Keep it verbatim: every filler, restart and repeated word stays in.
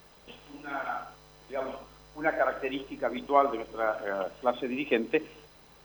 una, digamos, una característica habitual de nuestra eh, clase dirigente,